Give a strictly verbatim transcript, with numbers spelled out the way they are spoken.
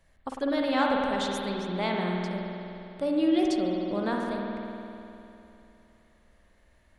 Of the many other precious things in their mountain, they knew little or nothing.